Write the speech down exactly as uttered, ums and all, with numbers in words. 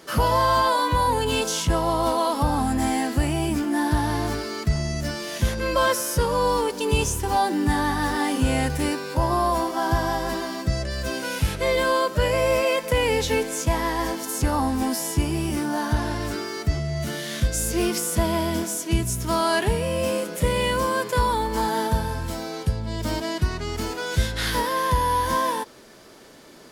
кому нічого не винна, бо сутність вона є типова. Любити життя в цьому сила, свій всесвіт створити удома.